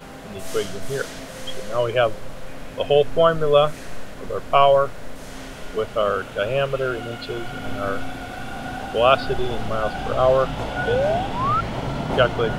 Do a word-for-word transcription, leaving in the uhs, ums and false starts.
in the equation here. So now we have the whole formula with our power, with our diameter in inches, and our velocity in miles per hour. And calculate